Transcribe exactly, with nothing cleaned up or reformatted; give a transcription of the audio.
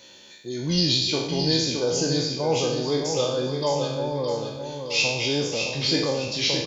Et oui, j'y suis retourné, c'était assez décevant, j'avouerai que ça a énormément euh, changé, ça a poussé quand même un petit champ